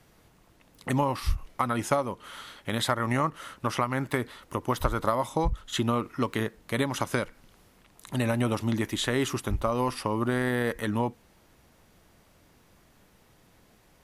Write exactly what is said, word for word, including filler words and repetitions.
Hemos analizado en esa reunión no solamente propuestas de trabajo, sino lo que queremos hacer en el año dos mil dieciséis, sustentado sobre el nuevo